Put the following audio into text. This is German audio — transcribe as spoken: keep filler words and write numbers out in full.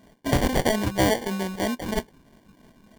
in, in, in den Wänden